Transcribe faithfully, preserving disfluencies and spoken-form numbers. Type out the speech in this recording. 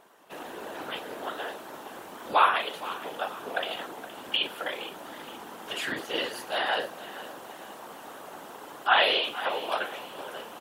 to make the one that lies people about who I am and be afraid. The truth is that I have a lot of